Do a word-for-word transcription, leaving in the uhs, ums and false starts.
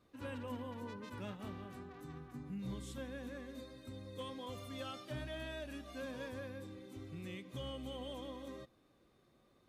Loca, no sé cómo fui a quererte, ni cómo